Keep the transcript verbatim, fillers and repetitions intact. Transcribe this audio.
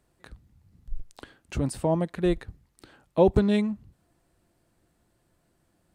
Transformer click, opening.